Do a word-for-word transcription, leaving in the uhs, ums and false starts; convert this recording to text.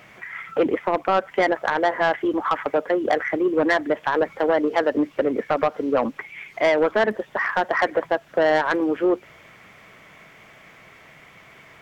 الإصابات كانت أعلاها في محافظتي الخليل ونابلس على التوالي، هذا بالنسبة للإصابات اليوم. وزارة الصحة تحدثت عن وجود